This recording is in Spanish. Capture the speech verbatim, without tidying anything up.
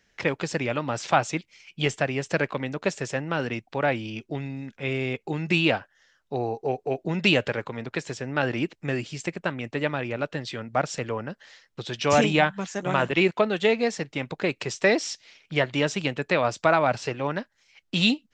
creo que sería lo más fácil y estarías, te recomiendo que estés en Madrid por ahí un, eh, un día o, o- o un día te recomiendo que estés en Madrid. Me dijiste que también te llamaría la atención Barcelona, entonces yo Sí, haría Barcelona. Madrid cuando llegues, el tiempo que, que estés y al día siguiente te vas para Barcelona y